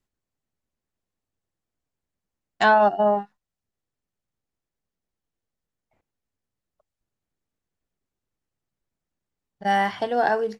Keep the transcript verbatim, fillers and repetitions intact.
اه اه. ده حلو قوي